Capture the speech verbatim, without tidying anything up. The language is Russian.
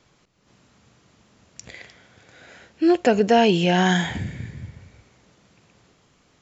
ну тогда я